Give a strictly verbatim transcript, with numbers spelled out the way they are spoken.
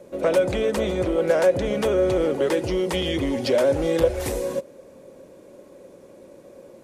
Falagemi Ronaldinho, Berejubiru Jamila.